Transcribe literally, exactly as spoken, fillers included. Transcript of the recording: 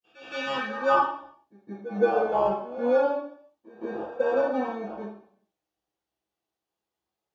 de la vie,